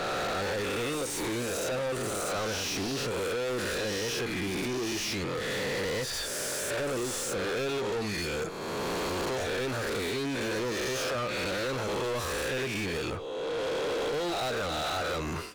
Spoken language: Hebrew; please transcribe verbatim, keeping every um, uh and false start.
האיברים מסביבים לסאונד כתוצאה מהשימוש הבוער בכלי נשק בלתי מאוישים, מאת סגן-אלוף סמואל ברומדיר, מתוך בין הקווים בניון תשע, גן הכוח חלק ג'. אור אדם, אדם